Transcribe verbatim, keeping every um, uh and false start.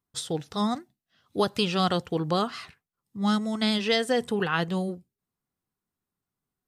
السلطان وتجارة البحر ومناجزة العدو.